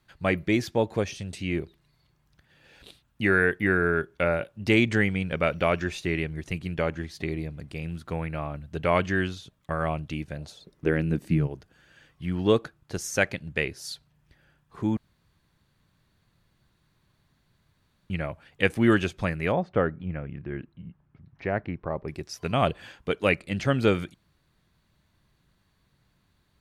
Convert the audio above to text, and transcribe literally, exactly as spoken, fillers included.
My baseball question to you. You're you're uh, daydreaming about Dodger Stadium. You're thinking Dodger Stadium. A game's going on. The Dodgers are on defense. They're in the field. You look to second base. Who, you know, if we were just playing the All-Star, you know, there, Jackie probably gets the nod. But like in terms of